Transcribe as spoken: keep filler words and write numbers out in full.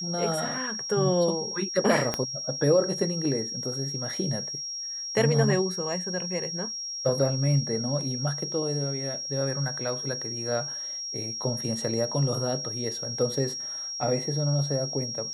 Una, solo Exacto. veinte párrafos, peor que esté en inglés. Entonces, imagínate. No, Términos de no, uso, a eso te refieres, ¿no? totalmente, ¿no? Y más que todo debe haber, debe haber una cláusula que diga eh, confidencialidad con los datos y eso. Entonces, a veces uno no se da cuenta.